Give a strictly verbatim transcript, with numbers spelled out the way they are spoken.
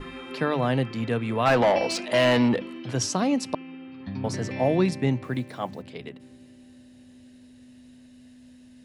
Carolina D W I laws, and the science has always been pretty complicated.